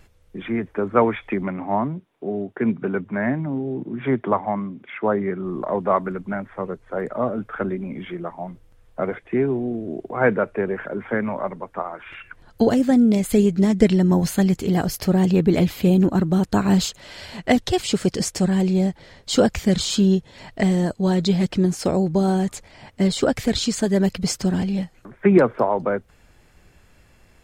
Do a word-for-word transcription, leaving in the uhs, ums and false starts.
جيت زوجتي من هون وكنت بلبنان، وجيت لهون شوي الأوضاع بلبنان صارت سيئة، قلت خليني اجي لهون، عرفتي؟ وهذا التاريخ ألفين وأربعة عشر. وأيضا سيد نادر، لما وصلت إلى أستراليا بالألفين وأربعة عشر كيف شفت أستراليا؟ شو أكثر شيء واجهك من صعوبات؟ شو أكثر شيء صدمك بأستراليا؟ فيها صعوبات